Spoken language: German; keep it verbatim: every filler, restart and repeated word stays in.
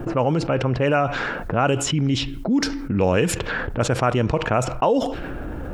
Warum es bei Tom Taylor gerade ziemlich gut läuft, das erfahrt ihr im Podcast. Auch